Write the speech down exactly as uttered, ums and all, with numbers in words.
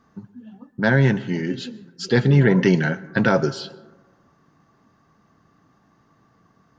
Marion Hughes, Stephanie Rendino and others.